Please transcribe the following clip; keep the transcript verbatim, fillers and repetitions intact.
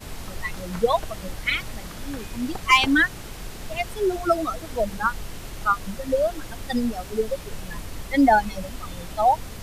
Người là người dốt và người ác là những người không giúp em á, thì em sẽ luôn luôn ở cái vùng đó. Còn những cái đứa mà nó tin vào đưa cái chuyện là trên đời này vẫn còn người tốt